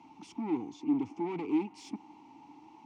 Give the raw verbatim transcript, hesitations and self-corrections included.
schools into four to eight